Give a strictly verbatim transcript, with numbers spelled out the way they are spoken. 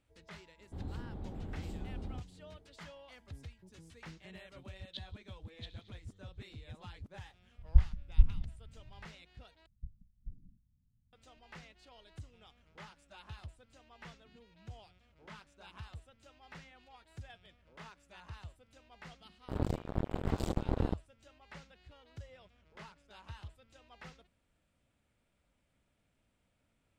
The Jada is the live motivator. And from shore to shore, and from sea to sea, and everywhere that we go, we're the place to be. It's like that. Rock the house until my man cut. Until my man Charlie Tuna rocks the house. Until my mother Rue Mark rocks the house. Until my man Mark Seven rocks the house. Until my brother Holly rocks the house. Until my brother Khalil rocks the house. Until my brother